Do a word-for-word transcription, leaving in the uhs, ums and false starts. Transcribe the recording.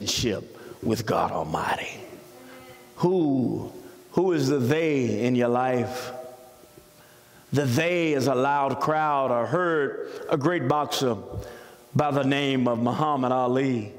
with God Almighty. Who, who is the they in your life? The they is a loud crowd. I heard a great boxer by the name of Muhammad Ali.